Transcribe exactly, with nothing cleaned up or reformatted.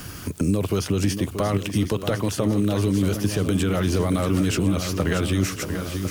Northwest Logistic Park i pod taką samą nazwą inwestycja będzie realizowana również u nas w Stargardzie już